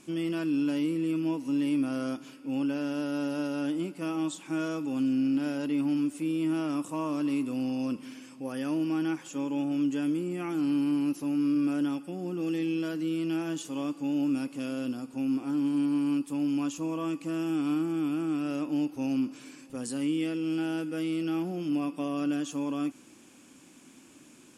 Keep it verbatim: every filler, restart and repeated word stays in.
من الليل مظلما أولئك أصحاب النار هم فيها خالدون ويوم نحشرهم جميعا ثم نقول للذين أشركوا مكانكم أنتم وشركاؤكم فزيلنا بينهم وقال شركاؤكم